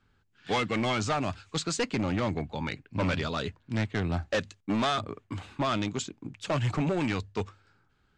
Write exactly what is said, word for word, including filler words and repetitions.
Voiko noin sanoa? Koska sekin on jonkun komi- komedialaji. Mm. Ne kyllä. Et mä, mä oon niinku, se on niinku mun juttu.